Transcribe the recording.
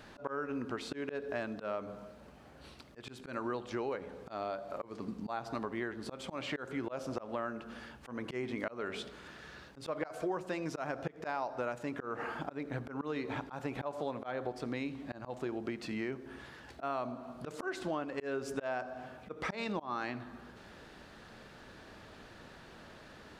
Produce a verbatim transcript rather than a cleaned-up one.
bird and pursued it, and um, it's just been a real joy uh, over the last number of years. And so I just want to share a few lessons I've learned from engaging others. And so I've got four things I have picked out that I think are, I think have been really, I think, helpful and valuable to me, and hopefully will be to you. Um, the first one is that the pain line